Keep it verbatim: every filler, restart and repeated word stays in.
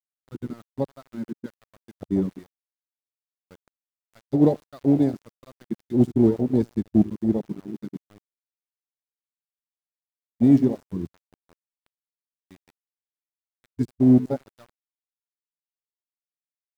štvrtá najväčšia kapacita výroby. Európska únia sa strategicky usiluje umiestniť túto výrobu na území. Znížila svoju existujúce